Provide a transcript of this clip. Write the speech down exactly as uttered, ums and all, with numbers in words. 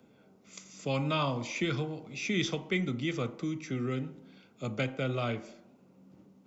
For now she ho- she is hoping to give her two children a better life.